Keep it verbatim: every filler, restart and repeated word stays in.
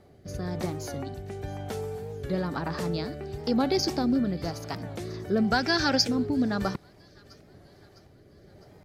dan seni. Dalam arahannya, Imade Sutomo menegaskan, lembaga harus mampu menambah